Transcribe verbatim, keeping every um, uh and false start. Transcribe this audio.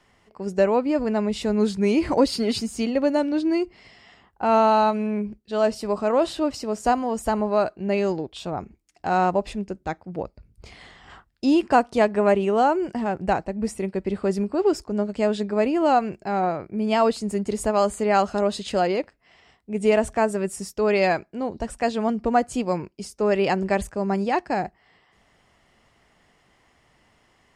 здоровья, вы нам еще нужны, очень-очень сильно вы нам нужны. Желаю всего хорошего, всего самого-самого наилучшего. В общем-то, так вот. И, как я говорила, да, так быстренько переходим к выпуску, но, как я уже говорила, меня очень заинтересовал сериал «Хороший человек», где рассказывается история, ну, так скажем, он по мотивам истории ангарского маньяка.